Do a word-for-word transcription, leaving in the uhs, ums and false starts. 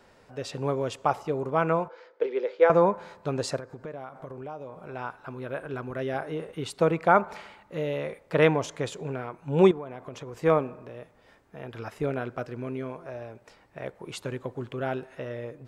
de ese nuevo espacio urbano privilegiado, donde se recupera, por un lado, la, la, la muralla histórica. Eh, creemos que es una muy buena consecución de, en relación al patrimonio eh, eh, histórico-cultural eh,